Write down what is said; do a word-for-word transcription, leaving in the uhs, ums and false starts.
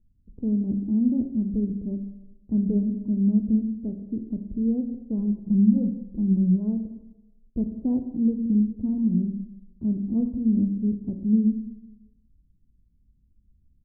till my anger abated, and then I noticed that she appeared quite unmoved by my wrath, but sat looking calmly and alternately at me